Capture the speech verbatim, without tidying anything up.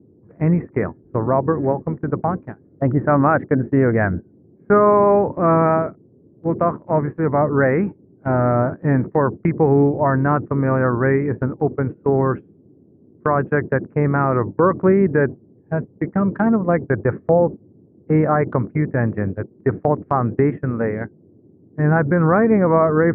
any scale. So Robert, welcome to the podcast. Thank you so much. Good to see you again. So uh, we'll talk obviously about Ray. Uh, and for people who are not familiar, Ray is an open source project that came out of Berkeley that has become kind of like the default A I compute engine, the default foundation layer. And I've been writing about Ray